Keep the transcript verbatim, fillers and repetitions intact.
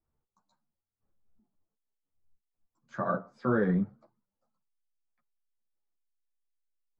chart three.